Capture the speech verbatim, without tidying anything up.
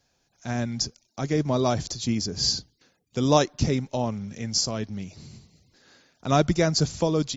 and I gave my life to Jesus, the light came on inside me. And I began to follow